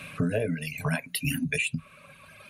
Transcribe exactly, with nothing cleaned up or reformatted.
temporarily her acting ambition.